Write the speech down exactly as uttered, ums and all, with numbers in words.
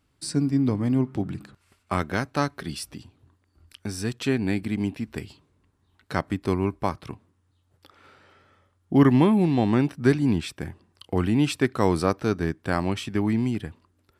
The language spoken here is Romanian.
sunt din domeniul public. Agatha Christie. Zece negri mititei. Capitolul patru. Urmă un moment de liniște, o liniște cauzată de teamă și de uimire.